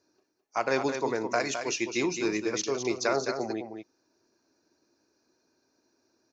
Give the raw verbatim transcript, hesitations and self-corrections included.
Ha rebut comentaris positius de diversos mitjans de comunicació.